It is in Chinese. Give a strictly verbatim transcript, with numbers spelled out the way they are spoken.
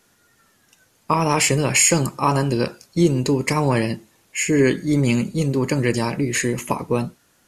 阿达什讷·圣阿南德，印度扎莫人，是一名印度政治家、律师、法官。